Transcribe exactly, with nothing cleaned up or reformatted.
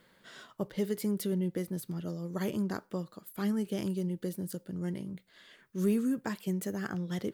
or pivoting to a new business model, or writing that book, or finally getting your new business up and running, reroute back into that and let it